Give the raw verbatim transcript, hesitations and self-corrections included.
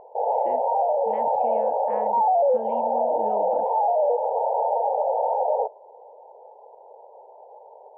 Nestle, and Halimo Lobos.